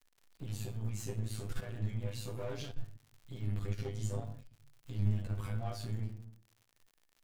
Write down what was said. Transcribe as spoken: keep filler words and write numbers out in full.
Il se nourrissait de sauterelles et de miel sauvage, et il prêchait disant : Il vient après moi celui